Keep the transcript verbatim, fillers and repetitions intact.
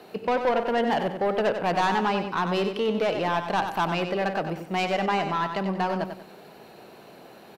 ഇപ്പോൾ പുറത്തുവരുന്ന റിപ്പോർട്ടുകൾ പ്രധാനമായും അമേരിക്ക ഇന്ത്യ യാത്ര സമയത്തിലടക്കം വിസ്മയകരമായ മാറ്റമുണ്ടാകുന്ന